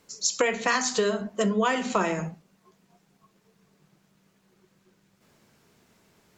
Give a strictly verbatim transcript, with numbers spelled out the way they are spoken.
spread faster than wildfire.